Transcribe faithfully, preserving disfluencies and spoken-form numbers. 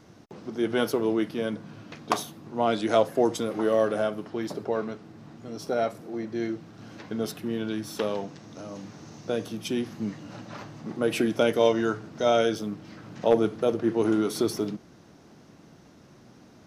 with the events over the weekend, just reminds you how fortunate we are to have the police department and the staff that we do in this community. So um, thank you, Chief, and make sure you thank all of your guys and all the other people who assisted.